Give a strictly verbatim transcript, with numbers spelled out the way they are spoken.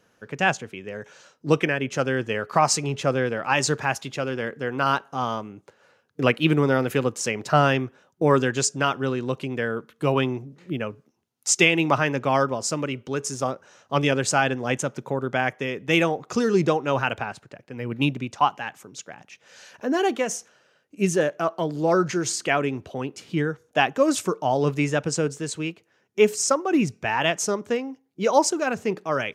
catastrophe. They're looking at each other, they're crossing each other, their eyes are past each other. They're they're not um like even when they're on the field at the same time, or they're just not really looking. They're going, you know, standing behind the guard while somebody blitzes on, on the other side and lights up the quarterback. They they don't clearly don't know how to pass protect, and they would need to be taught that from scratch. And that, I guess, is a, a larger scouting point here that goes for all of these episodes this week. If somebody's bad at something, you also got to think, all right,